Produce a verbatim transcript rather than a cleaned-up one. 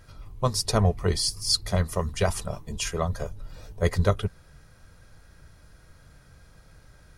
Once Tamil priests came from Jaffna in Sri Lanka, they conducted